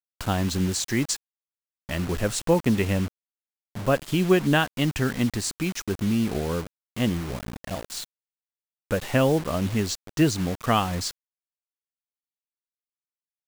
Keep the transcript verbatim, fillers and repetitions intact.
times in the streets, and would have spoken to him, but he would not enter into speech with me or anyone else, but held on his dismal cries.